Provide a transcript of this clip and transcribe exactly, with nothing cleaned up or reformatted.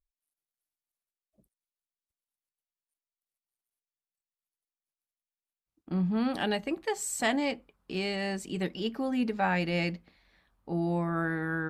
Hmm. And I think the Senate is either equally divided or